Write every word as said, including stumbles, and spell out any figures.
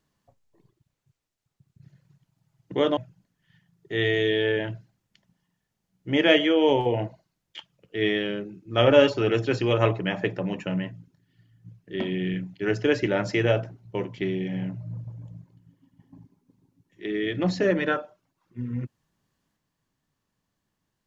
Bueno, eh, mira, yo, eh, la verdad, eso del estrés igual es algo que me afecta mucho a mí. Eh, el estrés y la ansiedad, porque, eh, no sé, mira, mm,